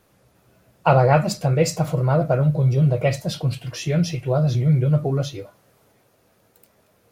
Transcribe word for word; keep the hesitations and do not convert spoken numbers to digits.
A vegades també està formada per un conjunt d'aquestes construccions situades lluny d'una població.